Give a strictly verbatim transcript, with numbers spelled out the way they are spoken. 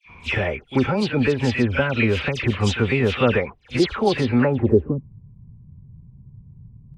Today, with homes and businesses badly affected from severe flooding, this causes major disruption.